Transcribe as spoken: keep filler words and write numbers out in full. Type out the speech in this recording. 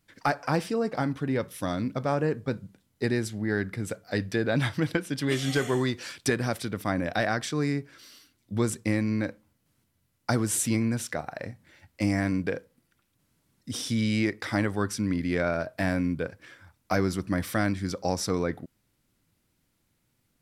I, I feel like I'm pretty upfront about it, but it is weird because I did end up in a situationship where we did have to define it. I actually was in, I was seeing this guy, and he kind of works in media, and I was with my friend who's also like